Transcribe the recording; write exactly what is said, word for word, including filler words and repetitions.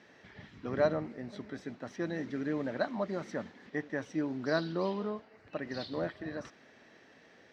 lograron en sus presentaciones, yo creo, una gran motivación. Este ha sido un gran logro para que las nuevas generaciones